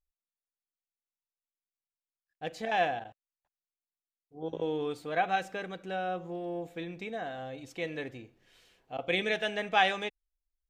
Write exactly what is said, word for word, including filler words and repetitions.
अच्छा, वो स्वरा भास्कर मतलब वो फिल्म थी ना, इसके अंदर थी, अ, प्रेम रतन धन पायो में।